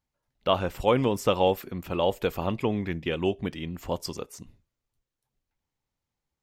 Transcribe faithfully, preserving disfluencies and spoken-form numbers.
Daher freuen wir uns darauf, im Verlauf der Verhandlungen den Dialog mit Ihnen fortzusetzen.